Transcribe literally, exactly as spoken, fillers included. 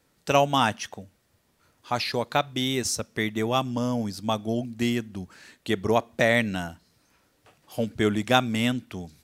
Traumático. Rachou a cabeça, perdeu a mão, esmagou o dedo, quebrou a perna, rompeu o ligamento.